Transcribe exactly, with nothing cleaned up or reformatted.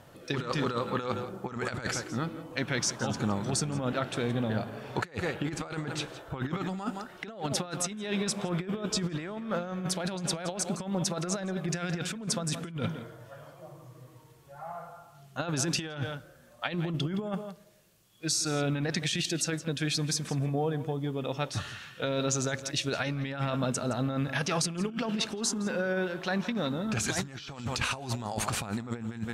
Oder, oder, oder, oder mit Apex. Ne? Apex, ganz genau. Große Nummer aktuell, genau. Ja. Okay. okay, hier geht's weiter mit Paul Gilbert nochmal. Genau, und zwar zehnjähriges Paul Gilbert Jubiläum, ähm, zweitausendzwei rausgekommen, und zwar das ist eine Gitarre, die hat fünfundzwanzig Bünde. Ja, wir sind hier ein Bund drüber. Ist äh, eine nette Geschichte, zeigt natürlich so ein bisschen vom Humor, den Paul Gilbert auch hat, äh, dass er sagt, ich will einen mehr haben als alle anderen. Er hat ja auch so einen unglaublich großen äh, kleinen Finger, ne? Das ist mir schon tausendmal aufgefallen. Immer wenn, wenn,